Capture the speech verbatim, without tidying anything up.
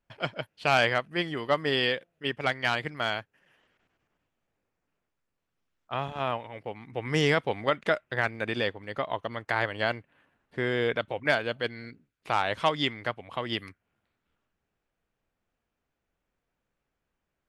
ใช่ครับวิ่งอยู่ก็มีมีพลังงานขึ้นมาอ่าของผมผมมีครับผมก็ก็งานอดิเรกผมเนี่ยก็ออกกำลังกายเหมือนกันคือแต่ผมเนี่ยจะเป็นสายเข้ายิมครับผมเข้ายิม